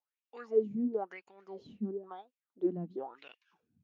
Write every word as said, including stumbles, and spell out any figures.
au régime des conditionnements de la viande.